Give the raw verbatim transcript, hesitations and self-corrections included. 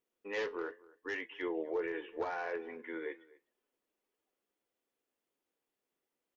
never ridicule what is wise and good.